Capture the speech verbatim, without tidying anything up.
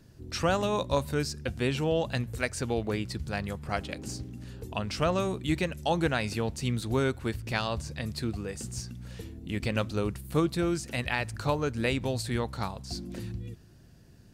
Trello offers a visual and flexible way to plan your projects. On Trello, you can organize your team's work with cards and to-do lists. You can upload photos and add colored labels to your cards.